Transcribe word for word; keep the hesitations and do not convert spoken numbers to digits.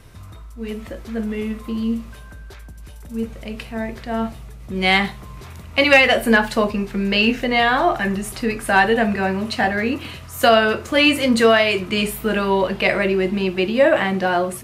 with the movie with a character. Nah. Anyway, that's enough talking from me for now. I'm just too excited. I'm going all chattery. So please enjoy this little get ready with me video, and I'll